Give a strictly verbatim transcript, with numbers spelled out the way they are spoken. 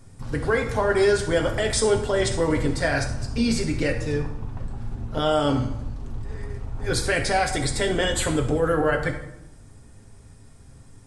The great part is we have an excellent place where we can test. It's easy to get to. Um, it was fantastic. It's ten minutes from the border where I picked